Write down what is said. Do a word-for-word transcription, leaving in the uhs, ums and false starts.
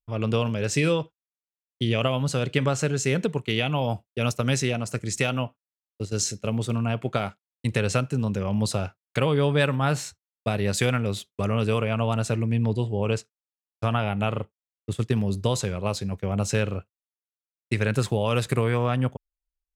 Balón de Oro merecido. Y ahora vamos a ver quién va a ser el siguiente, porque ya no, ya no está Messi, ya no está Cristiano. Entonces entramos en una época interesante en donde vamos a, creo yo, ver más variación en los balones de oro. Ya no van a ser los mismos dos jugadores que van a ganar los últimos doce, ¿verdad? Sino que van a ser diferentes jugadores, creo yo, año con